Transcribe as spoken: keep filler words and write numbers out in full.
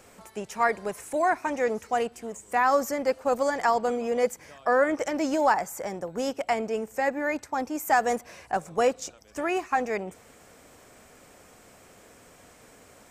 The chart with four hundred twenty-two thousand equivalent album units earned in the U S in the week ending February twenty-seventh, of which three hundred